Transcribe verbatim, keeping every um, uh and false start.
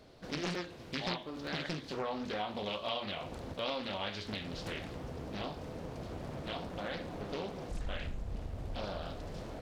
You can, you can, you can throw them down below. Oh no. Oh no, I just made a mistake. No? No? Alright, we're cool? Alright. Uh,